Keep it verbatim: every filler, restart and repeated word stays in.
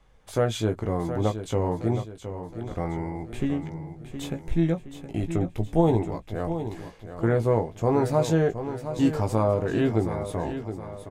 수환 씨의 그런 문학적인 그런 필체, 필력이 좀 돋보이는 것 같아요. 그래서 저는 사실 이 가사를 읽으면서